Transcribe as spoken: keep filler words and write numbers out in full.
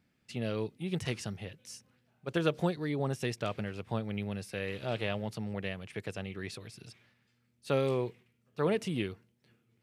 you know, you can take some hits. But there's a point where you want to say stop, and there's a point when you want to say, okay, I want some more damage because I need resources. So throwing it to you,